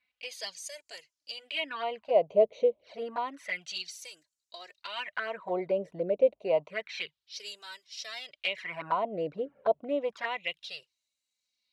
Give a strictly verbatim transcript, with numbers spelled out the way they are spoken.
इस अवसर पर इंडियन ऑयल के अध्यक्ष श्रीमान संजीव सिंह और आर आर होल्डिंग्स लिमिटेड के अध्यक्ष श्रीमान शायन एफ रहमान ने भी अपने विचार रखे।